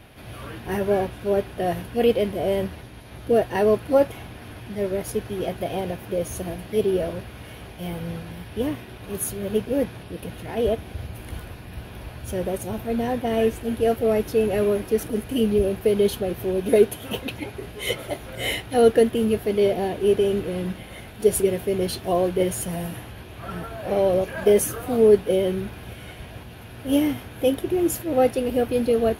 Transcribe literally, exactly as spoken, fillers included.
I will put uh, put it in the end. Put I will put the recipe at the end of this uh, video, and yeah, it's really good. You can try it. So that's all for now, guys. Thank you all for watching. I will just continue and finish my food right here. I will continue uh, eating and just gonna finish all this uh, uh, all of this food. And yeah, thank you guys for watching. I hope you enjoy watching.